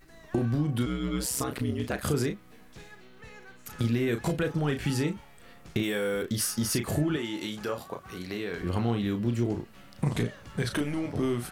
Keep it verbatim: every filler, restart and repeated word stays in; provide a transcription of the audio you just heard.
au bout de cinq minutes à creuser, il est complètement épuisé et euh, il, il s'écroule et, et il dort quoi. Et il est euh, vraiment il est au bout du rouleau. Ok. Est-ce que nous on peut